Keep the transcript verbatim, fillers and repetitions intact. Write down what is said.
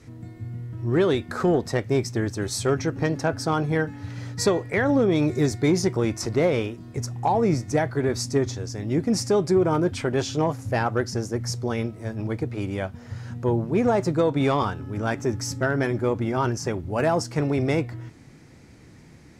really cool techniques. There's, there's serger pin tucks on here. So heirlooming is basically today, it's all these decorative stitches, and you can still do it on the traditional fabrics as explained in Wikipedia, but we like to go beyond. We like to experiment and go beyond and say, what else can we make?